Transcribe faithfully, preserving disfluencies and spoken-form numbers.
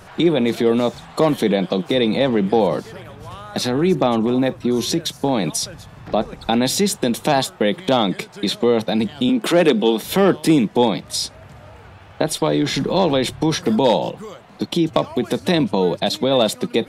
even if you're not confident of getting every board, as a rebound will net you six points, but an assistant fast break dunk is worth an incredible thirteen points. That's why you should always push the ball, to keep up with the tempo as well as to get